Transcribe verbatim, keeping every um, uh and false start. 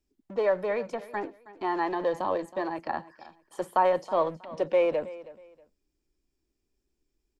they are very different. And I know there's always been like a societal debate of